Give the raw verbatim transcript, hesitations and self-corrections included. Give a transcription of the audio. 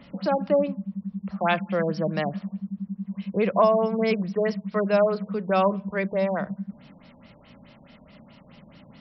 something, pressure is a myth. It only exists for those who don't prepare.